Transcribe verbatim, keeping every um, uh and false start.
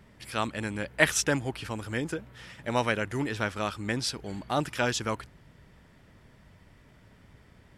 en een echt stemhokje van de gemeente. En wat wij daar doen is wij vragen mensen om aan te kruisen welke